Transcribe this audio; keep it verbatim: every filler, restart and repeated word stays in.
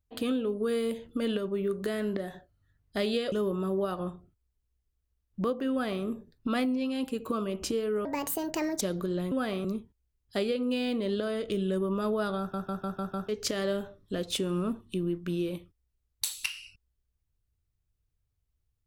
I kin luwer me lobo Uganda aye lobo ma woko Bobi Wine ma nyinge ki kome tye Robert Kyagulanyi Wine aye ng'ere ni loyo I lobo ma woko calo lacungo I wi biye.